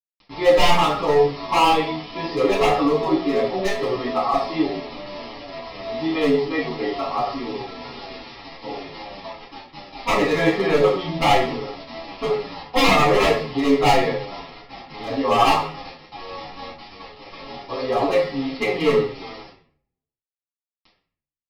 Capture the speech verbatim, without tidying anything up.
嘅大函數派嘅時候，一大數都會自然攻擊就會被打消，唔知咩意思？咩叫被打消？哦，咁其實佢哋都偏低嘅，可能係因為智力低嘅，唔緊要啊！我哋有的是經驗。